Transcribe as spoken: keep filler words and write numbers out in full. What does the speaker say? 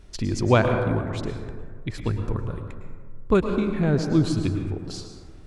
He is a wag, you understand, explained Thorndyke. But he has lucid intervals.